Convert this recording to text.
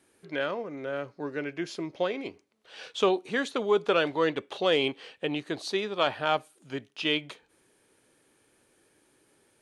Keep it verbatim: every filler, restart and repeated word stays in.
Now, and uh, we're going to do some planing. So here's the wood that I'm going to plane, and you can see that I have the jig